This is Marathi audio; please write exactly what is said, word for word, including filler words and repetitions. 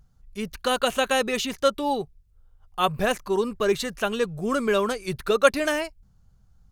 इतका कसा काय बेशिस्त तू? अभ्यास करून परीक्षेत चांगले गुण मिळवणं इतकं कठीण आहे?